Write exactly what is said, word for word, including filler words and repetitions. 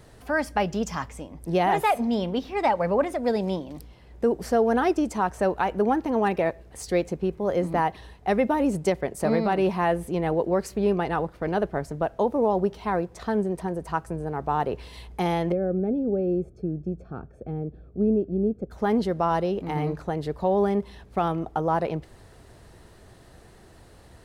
First, by detoxing. Yes. What does that mean? We hear that word, but what does it really mean? The, so when I detox, so I, the one thing I want to get straight to people is mm. that everybody's different. So mm. everybody has, you know, what works for you might not work for another person, but overall we carry tons and tons of toxins in our body. And there are many ways to detox. And we need, you need to cleanse your body mm-hmm. and cleanse your colon from a lot of imp-